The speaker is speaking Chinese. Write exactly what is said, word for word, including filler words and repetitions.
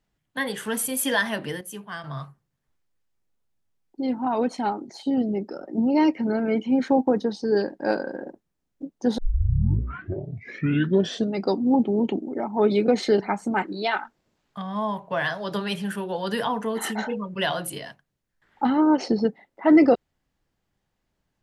那你除了新西兰还有别的计划吗？计划我想去那个，你应该可能没听说过，就是呃，一个是那个乌杜杜，然后一个是塔斯马尼亚。哦，果然我都没听说过，我对澳洲其实非常不了解。啊，是是，它那个